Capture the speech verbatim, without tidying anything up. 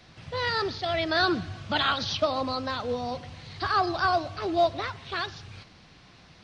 I'm sorry, ma'am, but I'll show 'em on that walk. I'll, I'll, I'll walk that fast.